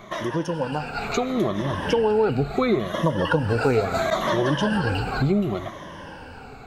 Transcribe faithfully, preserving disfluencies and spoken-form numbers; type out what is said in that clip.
你会中文吗？中文啊，中文我也不会耶。那我更不会呀。我们中文、英文。